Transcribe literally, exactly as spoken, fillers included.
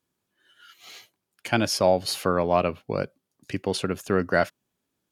kind of solves for a lot of what people sort of throw a graphic